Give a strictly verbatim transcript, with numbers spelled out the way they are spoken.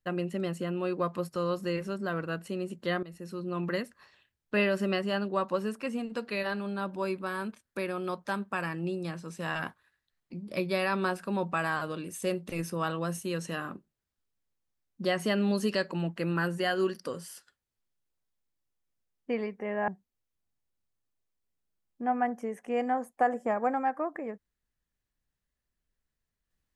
también se me hacían muy guapos todos de esos, la verdad sí, ni siquiera me sé sus nombres, pero se me hacían guapos. Es que siento que eran una boy band, pero no tan para niñas, o sea, ella era más como para adolescentes o algo así, o sea, ya hacían música como que más de adultos. Sí, literal. No manches, qué nostalgia. Bueno, me acuerdo que yo